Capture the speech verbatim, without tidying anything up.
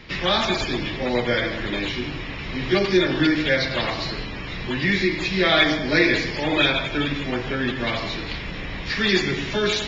Processing all of that information, we built in a really fast processor. We're using T I's latest O M A P thirty-four thirty processor. Tree is the first